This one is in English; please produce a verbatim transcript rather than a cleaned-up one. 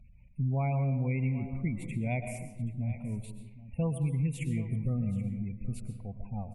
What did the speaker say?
And while I'm waiting, the priest who acts as my host tells me the history of the burning of the Episcopal Palace.